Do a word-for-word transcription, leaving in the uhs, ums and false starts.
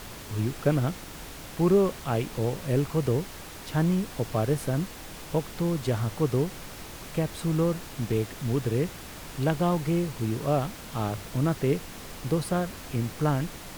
ᱦᱩᱭᱩᱜ ᱠᱟᱱᱟ ᱯᱩᱨᱟᱹ ᱟᱭ ᱳ ᱮᱞ ᱠᱚᱫᱚ ᱪᱷᱟᱹᱱᱤ ᱚᱯᱟᱨᱮᱥᱚᱱ ᱚᱠᱛᱚ ᱡᱟᱦᱟᱸ ᱠᱚᱫᱚ ᱠᱮᱯᱥᱩᱞᱚᱨ ᱵᱮᱜᱽ ᱢᱩᱫᱽᱨᱮ ᱞᱟᱜᱟᱣ ᱜᱮ ᱦᱩᱭᱩᱜᱼᱟ ᱟᱨ ᱚᱱᱟᱛᱮ ᱫᱚᱥᱟᱨ ᱤᱢᱯᱞᱟᱱᱴ